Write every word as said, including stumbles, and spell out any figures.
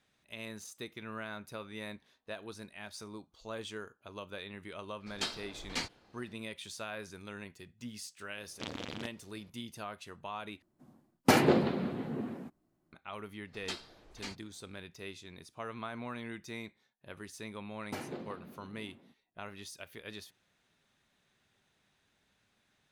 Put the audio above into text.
and sticking around till the end. That was an absolute pleasure. I love that interview. I love meditation and breathing exercise and learning to de-stress and mentally detox your body out of your day to do some meditation. It's part of my morning routine. Every single morning it's important for me. Out of just I feel I just